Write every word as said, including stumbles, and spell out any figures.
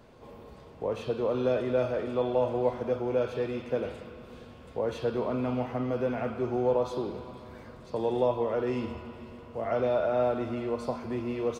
وأشهد أن لا إله إلا الله وحده لا شريك له، وأشهد أن محمدًا عبده ورسوله صلى الله عليه وعلى آله وصحبه وسلم.